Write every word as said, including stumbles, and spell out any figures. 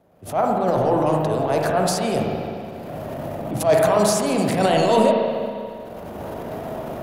If I'm going to hold on to him, I can't see him. If I can't see him, can I know him?